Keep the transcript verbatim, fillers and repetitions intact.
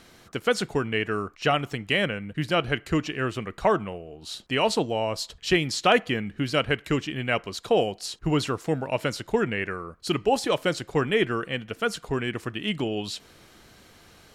defensive coordinator Jonathan Gannon, who's now the head coach at Arizona Cardinals. They also lost Shane Steichen, who's now the head coach at Indianapolis Colts, who was their former offensive coordinator. So the both the offensive coordinator and the defensive coordinator for the Eagles